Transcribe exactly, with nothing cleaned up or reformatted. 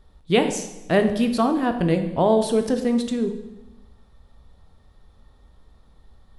Yes, and keeps on happening, all sorts of things too.